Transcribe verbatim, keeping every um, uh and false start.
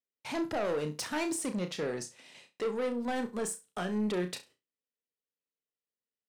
tempo and time signatures, the relentless undertones